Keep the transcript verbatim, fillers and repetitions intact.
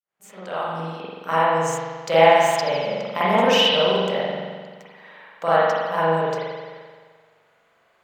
Dundee, I was devastated. I never showed them, but I would